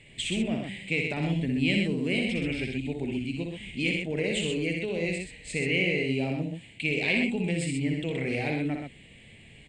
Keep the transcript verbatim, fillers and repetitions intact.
suma que estamos teniendo dentro de nuestro equipo político, y es por eso, y esto es, se debe, digamos, que hay un convencimiento real, una